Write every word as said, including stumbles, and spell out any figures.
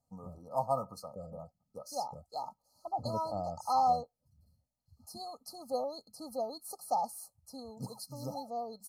movie. A hundred percent. Yeah. Yes. Yeah. Yes. Yeah. And cast, uh, right. to to very to varied success, to extremely varied